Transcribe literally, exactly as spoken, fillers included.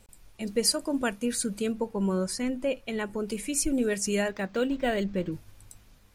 Empezó a compartir su tiempo como docente en la Pontificia Universidad Católica del Perú.